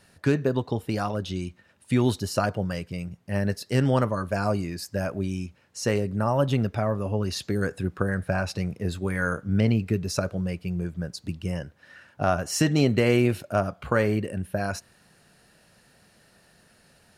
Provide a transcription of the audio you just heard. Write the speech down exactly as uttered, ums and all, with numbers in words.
Good biblical theology fuels disciple making, and it's in one of our values that we say acknowledging the power of the Holy Spirit through prayer and fasting is where many good disciple making movements begin. Uh, Sydney and Dave uh, prayed and fasted